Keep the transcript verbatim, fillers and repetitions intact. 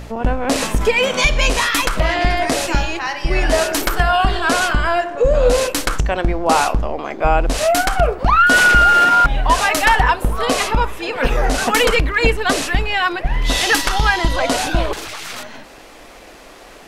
Whatever. Skinny dipping, guys! Yes, we look so hot. Ooh. It's gonna be wild. Oh my god. Oh my god, I'm sick. I have a fever. forty degrees and I'm drinking. I'm in a pool and it's like.